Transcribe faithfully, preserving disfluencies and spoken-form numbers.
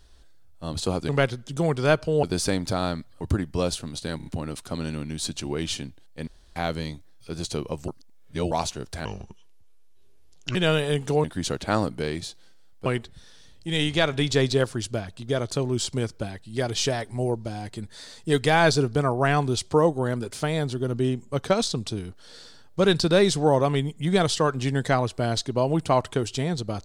Um, still have to, going back to going to that point. At the same time, we're pretty blessed from a standpoint of coming into a new situation and having just a, a the old roster of talent. You know, and going increase our talent base. But, you know, you got a D J Jeffries back, you got a Tolu Smith back, you got a Shaq Moore back, and you know guys that have been around this program that fans are going to be accustomed to. But in today's world, I mean, you got to start in junior college basketball. And we've talked to Coach Jans about